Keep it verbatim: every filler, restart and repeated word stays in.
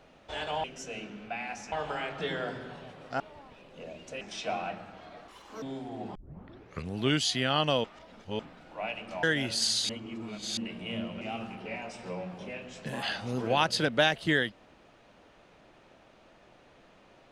That all makes a massive arm right there. Uh, yeah, take a shot. Ooh. And Luciano. Well, very watching it back here.